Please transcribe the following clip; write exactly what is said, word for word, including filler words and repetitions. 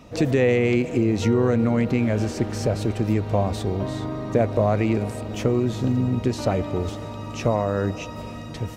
Today is your anointing as a successor to the apostles, that body of chosen disciples charged